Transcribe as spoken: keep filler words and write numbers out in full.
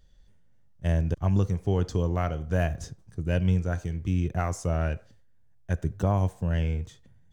And I'm looking forward to a lot of that, because that means I can be outside at the golf range